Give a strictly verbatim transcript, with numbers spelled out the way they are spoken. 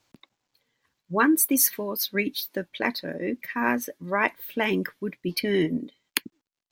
Once this force reached the plateau, Carr's right flank would be turned.